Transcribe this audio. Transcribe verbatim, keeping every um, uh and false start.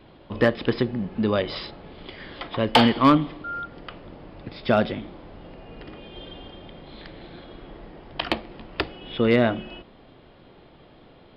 of that specific device. So I'll turn it on. It's charging. So yeah,